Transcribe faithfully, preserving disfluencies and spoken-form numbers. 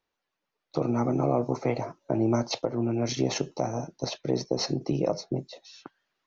Tornaven a l'Albufera, animats per una energia sobtada després de sentir els metges.